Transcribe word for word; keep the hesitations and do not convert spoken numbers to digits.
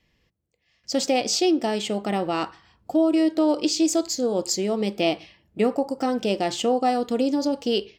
そして秦外相からは、交流と意思疎通を強めて、両国関係が障害を取り除き、